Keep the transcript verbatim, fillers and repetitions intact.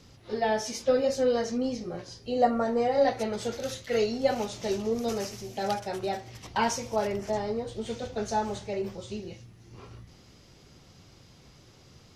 las historias son las mismas y la manera en la que nosotros creíamos que el mundo necesitaba cambiar hace cuarenta años, nosotros pensábamos que era imposible.